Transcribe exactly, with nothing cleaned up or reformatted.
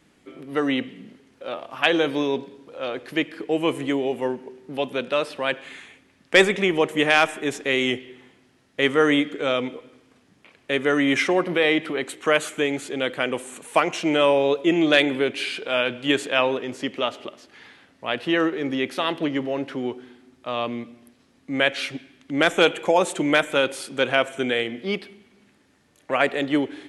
very uh, high-level, uh, quick overview over what that does, right? Basically, what we have is a a very um, a very short way to express things in a kind of functional in-language uh, D S L in C plus plus. Right here in the example, you want to um, match method calls to methods that have the name eat, right? And you